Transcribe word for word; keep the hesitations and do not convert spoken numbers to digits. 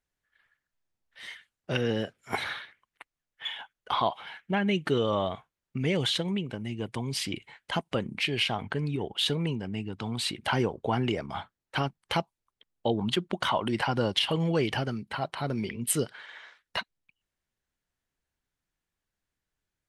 呃，好，那那个没有生命的那个东西，它本质上跟有生命的那个东西，它有关联吗？它它哦，我们就不考虑它的称谓，它的它它的名字，